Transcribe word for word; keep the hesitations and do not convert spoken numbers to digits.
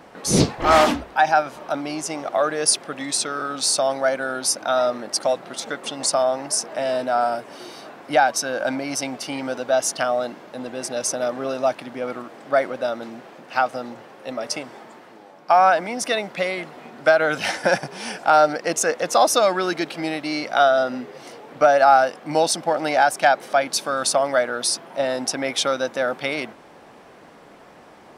Um, I have amazing artists, producers, songwriters. Um, it's called Prescription Songs, and uh, yeah, it's an amazing team of the best talent in the business, and I'm really lucky to be able to write with them and have them in my team. Uh, it means getting paid better. um, it's a, it's also a really good community, um, but uh, most importantly, ASCAP fights for songwriters and to make sure that they're paid.